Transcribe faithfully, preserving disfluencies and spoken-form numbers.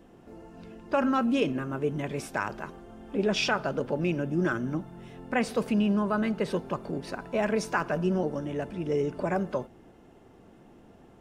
Tornò a Vienna, ma venne arrestata. Rilasciata dopo meno di un anno, presto finì nuovamente sotto accusa e arrestata di nuovo nell'aprile del quarantotto